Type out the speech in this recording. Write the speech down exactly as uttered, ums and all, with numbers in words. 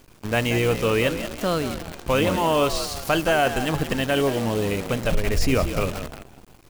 Dani, Diego, ¿todo bien? Todo bien. Podríamos, falta, tendríamos que tener algo como de cuenta regresiva. Todo.